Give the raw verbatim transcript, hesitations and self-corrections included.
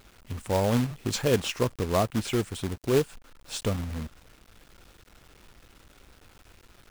In falling, his head struck the rocky surface of the cliff, stunning him.